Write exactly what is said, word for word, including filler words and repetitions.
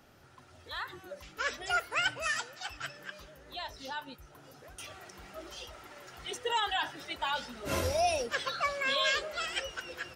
Huh? Yes, we have it. It's three hundred fifty thousand. Hey. Hey.